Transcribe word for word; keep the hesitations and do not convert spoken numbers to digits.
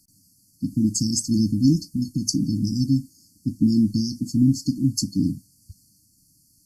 Die Polizei ist weder gewillt noch dazu in der Lage, mit meinen Daten vernünftig umzugehen.